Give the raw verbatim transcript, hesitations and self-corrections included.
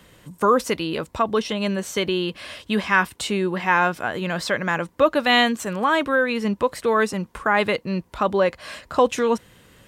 diversity of publishing in the city. You have to have, uh, you know, a certain amount of book events and libraries and bookstores and private and public cultural